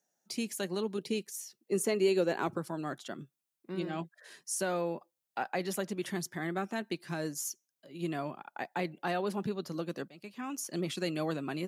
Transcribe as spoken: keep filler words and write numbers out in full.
boutiques, like little boutiques in San Diego that outperform Nordstrom, mm. you know? So I, I just like to be transparent about that because, you know, I, I, I always want people to look at their bank accounts and make sure they know where the money